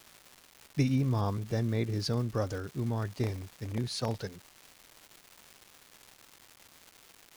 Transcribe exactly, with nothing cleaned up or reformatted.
The Imam then made his own brother Umar Din the new sultan.